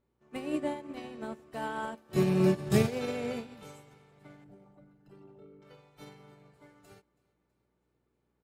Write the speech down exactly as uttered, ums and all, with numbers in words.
May the name of God be praised.